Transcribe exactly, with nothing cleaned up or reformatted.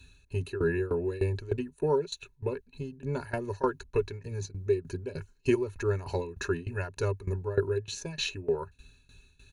He carried her away into the deep forest, but he did not have the heart to put an innocent babe to death. He left her in a hollow tree, wrapped up in the bright red sash she wore.